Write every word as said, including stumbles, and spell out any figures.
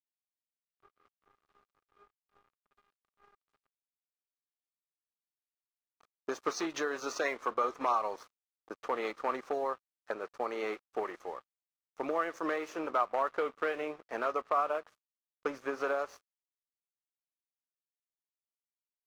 This procedure is the same for both models, the twenty-eight twenty-four and the twenty-eight forty-four. For more information about barcode printing and other products, please visit us